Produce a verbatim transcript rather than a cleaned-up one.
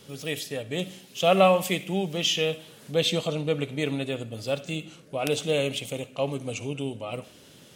بصغير سي بي ان شاء الله في تو باش باش يخرج من باب الكبير من نادي بنزرتي، وعلاش لا يمشي فريق قومي بمجهوده وبعرق.